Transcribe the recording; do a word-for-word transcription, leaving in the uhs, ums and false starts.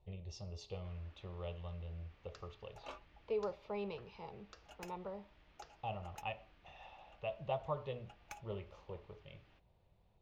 You need to send a stone to Red London the first place. They were framing him, remember? I don't know. I that that part didn't really click with me.